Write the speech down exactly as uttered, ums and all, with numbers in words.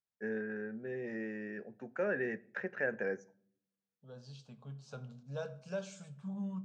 heu, mais en tout cas, elle est très, très intéressante. Vas-y, je t'écoute. Ça me... Là, là, je suis tout,